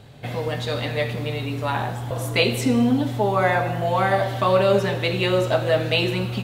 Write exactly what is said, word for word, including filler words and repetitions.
influential in their communities' lives. Stay tuned for more photos and videos of the amazing people